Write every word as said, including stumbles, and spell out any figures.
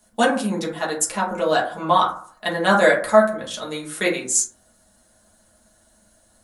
One kingdom had its capital at Hamath, and another at Carchemish on the Euphrates.